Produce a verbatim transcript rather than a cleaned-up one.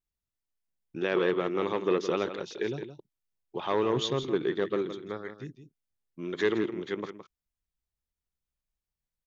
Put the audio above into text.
اللعبة ايه بقى؟ ان انا هفضل اسألك اسئلة واحاول اوصل للإجابة اللي في دماغك دي من غير من غير ما